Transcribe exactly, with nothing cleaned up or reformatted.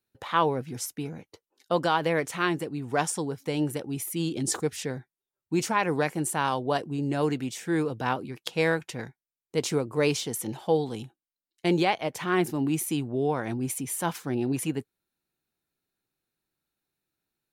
power of your Spirit. Oh God, there are times that we wrestle with things that we see in Scripture. We try to reconcile what we know to be true about your character, that you are gracious and holy. And yet at times when we see war and we see suffering and we see the